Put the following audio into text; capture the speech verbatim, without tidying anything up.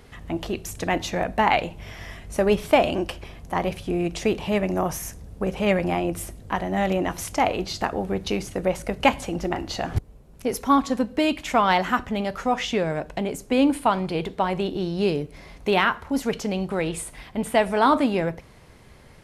and keeps dementia at bay. So we think that if you treat hearing loss with hearing aids at an early enough stage, that will reduce the risk of getting dementia. It's part of a big trial happening across Europe, and it's being funded by the E U. The app was written in Greece and several other European